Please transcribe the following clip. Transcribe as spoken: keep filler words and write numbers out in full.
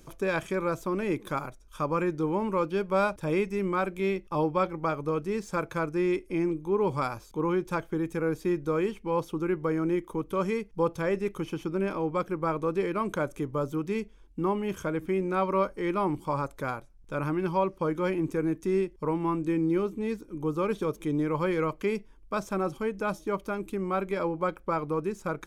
هفته اخیر رسانه کارت خبر دوم راجع به تایید مرگ ابوبکر بغدادی سرکرده این گروه است. گروه تکفیری تروریستی داعش با صدور بیانیه کوتاهی با تایید کشته شدن ابوبکر بغدادی اعلام کرد که به زودی نام خلیفه نو را اعلام خواهد کرد. در همین حال پایگاه اینترنتی روماندی نیوز نیز گزارش داد که نیروهای عراقی به سندهای دست یافتند که مرگ ابوبکر بغدادی سرکرده